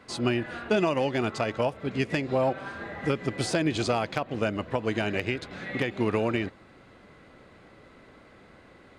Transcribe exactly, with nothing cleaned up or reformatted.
I mean, they're not all going to take off, but you think, well, the, the percentages are a couple of them are probably going to hit and get good audience.